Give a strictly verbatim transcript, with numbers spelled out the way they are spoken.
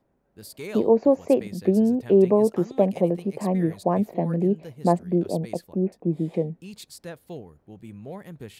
He also said being able to spend quality time with one's family must be an active decision. Each step forward will be more ambitious.